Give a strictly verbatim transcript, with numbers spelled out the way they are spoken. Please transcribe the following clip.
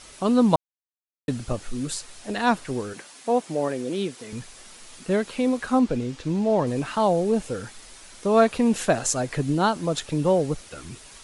On the morrow did the papoose, and afterward, both morning and evening, there came a company to mourn and howl with her, though I confess I could not much condole with them.